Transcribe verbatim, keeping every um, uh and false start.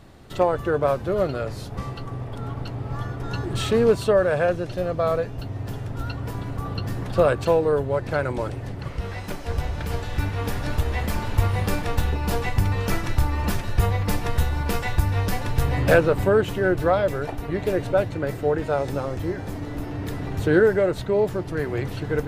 talked to her about doing this, she was sort of hesitant about it until I told her what kind of money. As a first-year driver, you can expect to make forty thousand dollars a year. So you're going to go to school for three weeks. You're going to